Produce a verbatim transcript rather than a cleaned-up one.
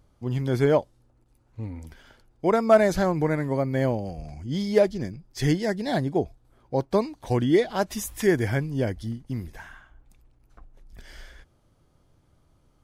문 힘내세요. 음. 오랜만에 사연 보내는 것 같네요. 이 이야기는 제 이야기는 아니고 어떤 거리의 아티스트에 대한 이야기입니다.